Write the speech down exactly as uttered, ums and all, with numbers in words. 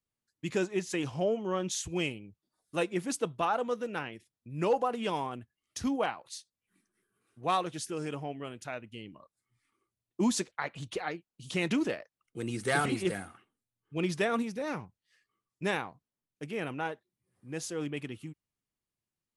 because it's a home run swing. Like if it's the bottom of the ninth, nobody on, two outs, Wilder can still hit a home run and tie the game up. Usyk, I, he, I, he can't do that. When he's down, he, he's if, down. When he's down, he's down. Now, again, I'm not necessarily making a huge